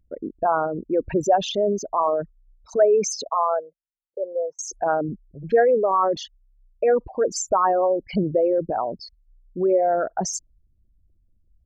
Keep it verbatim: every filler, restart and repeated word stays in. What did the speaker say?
um, your possessions are placed on in this um, very large airport-style conveyor belt where a